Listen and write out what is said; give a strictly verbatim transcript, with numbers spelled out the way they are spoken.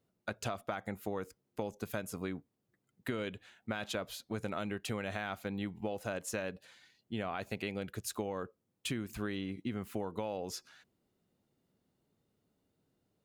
a tough back and forth, both defensively good matchups with an under two and a half. And you both had said, you know, I think England could score two, three, even four goals.